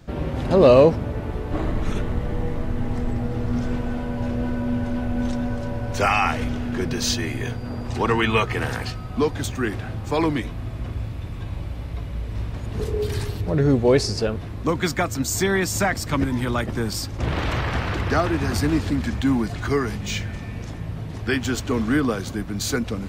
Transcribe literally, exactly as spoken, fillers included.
Hello. Ty, good to see you. What are we looking at? Locust Raid. Follow me. Wonder who voices him. Locust got some serious sacks coming in here like this. Doubt it has anything to do with courage. They just don't realize they've been sent on a